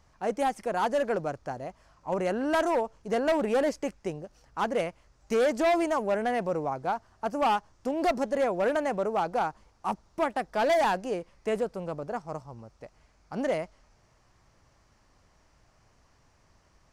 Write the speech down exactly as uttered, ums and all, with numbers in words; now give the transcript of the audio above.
ಐತಿಹಾಸಿಕ ರಾಜರುಗಳು ಬರ್ತಾರೆ, ಅವರೆಲ್ಲರೂ ಇದೆಲ್ಲವೂ ರಿಯಲಿಸ್ಟಿಕ್ ಥಿಂಗ್. ಆದರೆ ತೇಜೋವಿನ ವರ್ಣನೆ ಬರುವಾಗ ಅಥವಾ ತುಂಗಭದ್ರೆಯ ವರ್ಣನೆ ಬರುವಾಗ ಅಪ್ಪಟ ಕಲೆಯಾಗಿ ತೇಜೋ ತುಂಗಭದ್ರ ಹೊರಹೊಮ್ಮುತ್ತೆ. ಅಂದರೆ